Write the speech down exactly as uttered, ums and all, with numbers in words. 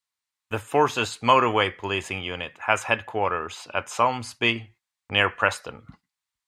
The force's motorway policing unit has headquarters at Salmsby, near Preston.